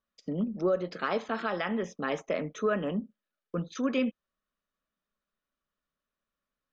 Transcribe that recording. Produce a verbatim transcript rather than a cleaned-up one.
Johnson wurde dreifacher Landesmeister im Turnen und zudem